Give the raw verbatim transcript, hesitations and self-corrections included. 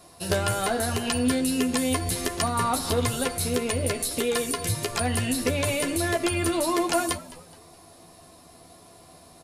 தாரம் என்று ஆர் சொல்ல கேட்டேன் கண்டேன் நதி ரூபம்